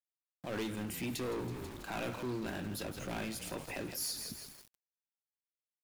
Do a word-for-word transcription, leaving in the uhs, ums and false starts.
or even fetal caracal lambs are prized for pelts.